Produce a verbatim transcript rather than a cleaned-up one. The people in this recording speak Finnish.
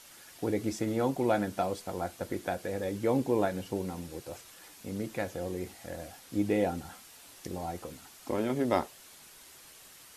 kuitenkin siinä jonkunlainen taustalla, että pitää tehdä jonkunlainen suunnanmuutos, niin mikä se oli ideana silloin aikoinaan? Toi on hyvä,